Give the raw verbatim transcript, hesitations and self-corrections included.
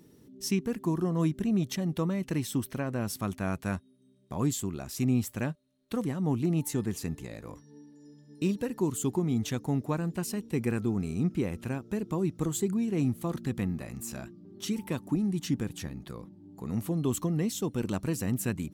Si percorrono i primi cento metri su strada asfaltata, poi sulla sinistra troviamo l'inizio del sentiero. Il percorso comincia con quarantasette gradoni in pietra per poi proseguire in forte pendenza, circa quindici per cento, con un fondo sconnesso per la presenza di